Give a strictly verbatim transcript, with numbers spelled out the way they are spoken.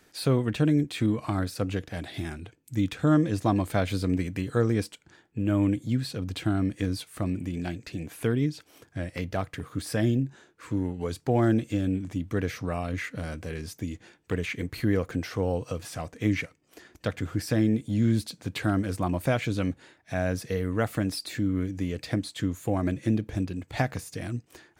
So returning to our subject at hand, the term Islamofascism, the, the earliest known use of the term is from the nineteen thirties. Uh, a Doctor Hussein, who was born in the British Raj, uh, that is the British imperial control of South Asia. Doctor Hussein used the term Islamofascism as a reference to the attempts to form an independent Pakistan